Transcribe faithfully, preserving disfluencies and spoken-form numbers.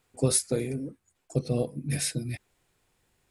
起こすということですね。